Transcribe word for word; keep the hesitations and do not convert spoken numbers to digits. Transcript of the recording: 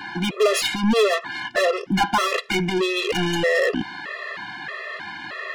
di blasfemia eh, da parte di, eh,